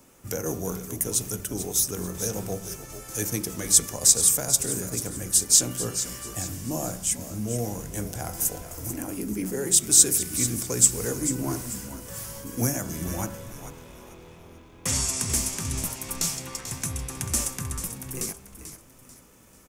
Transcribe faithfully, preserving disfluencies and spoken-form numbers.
better work because of the tools that are available. They think it makes the process faster, they think it makes it simpler, and much more impactful. Now you can be very specific. You can place whatever you want, whenever you want.